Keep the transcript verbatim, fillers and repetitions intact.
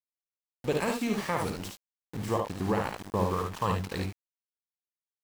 But as you haven't, interrupted the rat rather unkindly,